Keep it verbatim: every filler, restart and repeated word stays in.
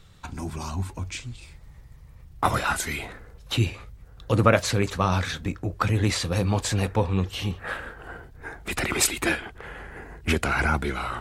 Padnou vláhu v očích. A vojáci? Ti odvraceli tvář, by ukryli své mocné pohnutí. Vy tedy myslíte, že ta hra byla